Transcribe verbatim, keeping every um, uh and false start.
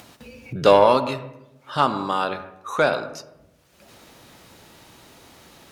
Dag Hammarskjöld.